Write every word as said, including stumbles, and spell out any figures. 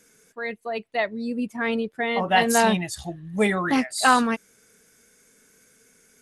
where it's like that really tiny print. Oh, that and scene the, is hilarious. That, oh my